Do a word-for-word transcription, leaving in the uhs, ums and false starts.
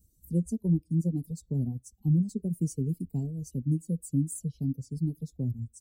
tretze coma quinze metres quadrats, amb una superfície edificada de set mil set-cents seixanta-sis metres quadrats.